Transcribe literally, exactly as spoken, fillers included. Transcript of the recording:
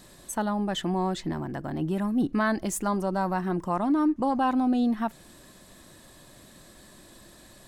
سلام به شما شنوندگان گرامی. من اسلام زاده و همکارانم با برنامه این هفته